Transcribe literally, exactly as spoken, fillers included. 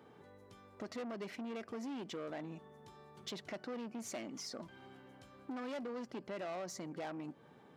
Potremmo definire così i giovani, cercatori di senso. Noi adulti però sembriamo